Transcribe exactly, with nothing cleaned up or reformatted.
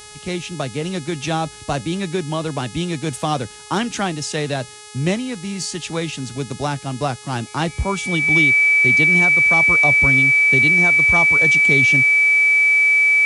education, by getting a good job, by being a good mother, by being a good father. I'm trying to say that many of these situations with the black-on-black crime, I personally believe they didn't have the proper upbringing, they didn't have the proper education.